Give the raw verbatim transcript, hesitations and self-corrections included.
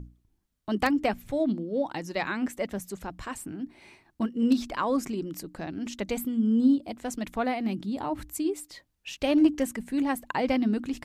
Und dank der FOMO, also der Angst, etwas zu verpassen und nicht ausleben zu können, stattdessen nie etwas mit voller Energie aufziehst, ständig das Gefühl hast, all deine Möglichkeiten